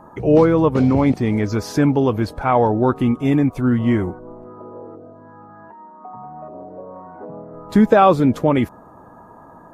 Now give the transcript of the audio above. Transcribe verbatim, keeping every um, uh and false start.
The oil of anointing is a symbol of His power working in and through you. two thousand twenty